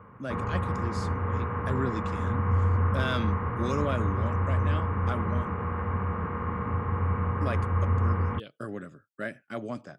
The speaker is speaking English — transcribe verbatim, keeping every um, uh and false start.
like I could lose some weight. I really can. Um, what do I want right now? I want like a burger yeah. or whatever, right? I want that.